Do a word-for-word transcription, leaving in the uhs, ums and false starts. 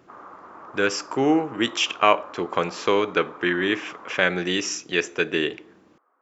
The school reached out to console the bereaved families yesterday